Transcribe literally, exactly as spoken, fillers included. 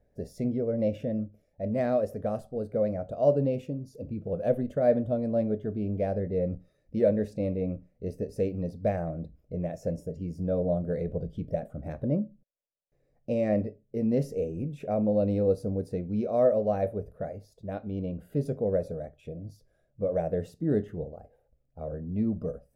the singular nation. And now, as the gospel is going out to all the nations, and people of every tribe and tongue and language are being gathered in, the understanding is that Satan is bound in that sense that he's no longer able to keep that from happening. And in this age, amillennialism would say we are alive with Christ, not meaning physical resurrections, but rather spiritual life, our new birth.